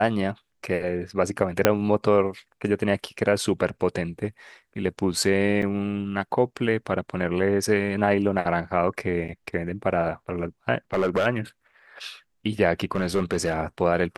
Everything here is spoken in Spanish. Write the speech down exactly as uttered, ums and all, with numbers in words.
araña, que es, básicamente era un motor que yo tenía aquí que era súper potente, y le puse un acople para ponerle ese nylon anaranjado que, que venden para, para las, para las guadañas. Y ya aquí con eso empecé a podar el